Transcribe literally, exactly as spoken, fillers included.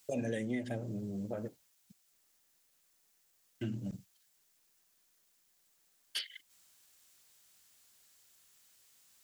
คนอะไรเงี้ยครับอืมก็จะอืม